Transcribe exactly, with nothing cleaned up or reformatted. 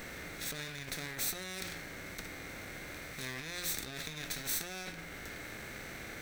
find the entire side. There it is, locking it to the side.